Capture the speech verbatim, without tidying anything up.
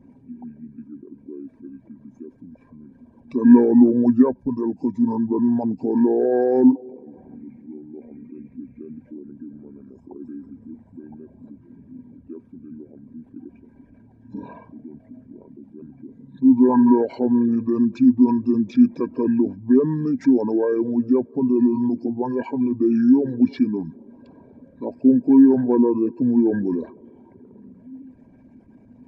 te loolu mu jàppandal ko ci noonu ba nu man ko lool su doon loo xam ne dañ ci doon dañ ci takalluf benn coono waaye mu jàppandalal nu ko ba nga xam ne day yomb ci noonu ndax ku ko yombalal rek mu yomb la